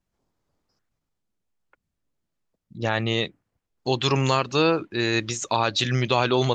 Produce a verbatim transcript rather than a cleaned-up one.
Yani o durumlarda e, biz acil müdahale olmadan